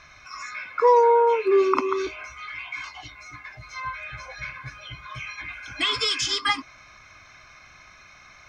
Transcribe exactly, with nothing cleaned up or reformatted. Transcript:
内地七分。